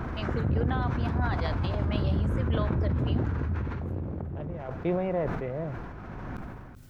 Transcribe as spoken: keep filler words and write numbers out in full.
नहीं फिर क्यों ना आप यहाँ आ जाते हैं, मैं यहीं से ब्लॉग करती हूँ। अरे आप भी वहीं रहते हैं?